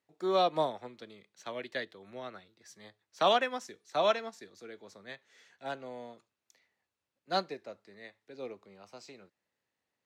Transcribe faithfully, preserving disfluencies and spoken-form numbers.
僕はまあ本当に触りたいと思わないですね。触れますよ触れますよそれこそね。あのなんて言ったってねペドロ君優しいので